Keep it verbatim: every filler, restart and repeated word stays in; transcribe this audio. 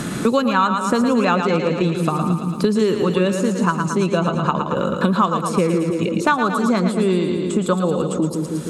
如果你要深入了解一个地方，就是我觉得市场是一个很好的很好的切入点。像我之前去去中国出